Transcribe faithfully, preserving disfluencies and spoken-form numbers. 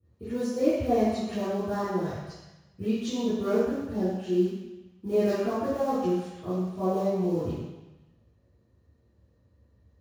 It was their plan to travel by night, reaching the broken country near the Crocodile Drift on the following morning.